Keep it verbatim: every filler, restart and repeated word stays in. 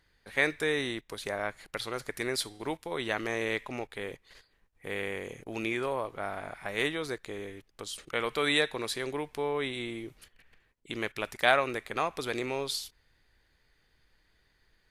gente y pues ya personas que tienen su grupo y ya me he como que eh, unido a, a ellos de que pues el otro día conocí a un grupo y, y me platicaron de que no, pues venimos